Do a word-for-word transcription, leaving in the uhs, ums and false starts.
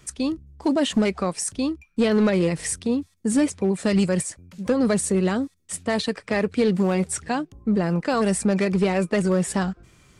Kuba Szmajkowski, Jan Majewski, zespół Felivers, Don Wasyla, Staszek Karpiel-Błecka, Blanka oraz mega gwiazda z U S A.